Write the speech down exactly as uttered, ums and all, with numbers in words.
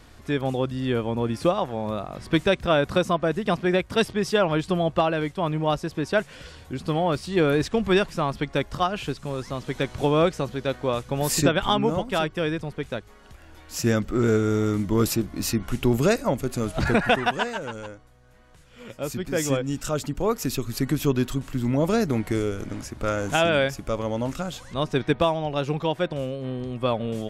C'était vendredi, euh, vendredi soir. Bon, un spectacle très, très sympathique, un spectacle très spécial. On va justement en parler avec toi, un humour assez spécial. Justement aussi, euh, est-ce qu'on peut dire que c'est un spectacle trash? Est-ce que c'est un spectacle provoque? C'est un spectacle quoi? Comment, si tu avais un mot non, pour caractériser ton spectacle? C'est un peu, euh, bon, c'est plutôt vrai en fait. C'est un spectacle plutôt vrai. Euh... C'est ni trash ni provoque, c'est que sur des trucs plus ou moins vrais, donc euh, donc c'est pas ah ouais, ouais. c'est pas vraiment dans le trash. Non, c'était pas vraiment dans le trash. Donc en fait, on, on va on